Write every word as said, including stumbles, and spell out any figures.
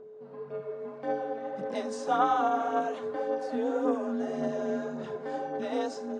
It's hard to live this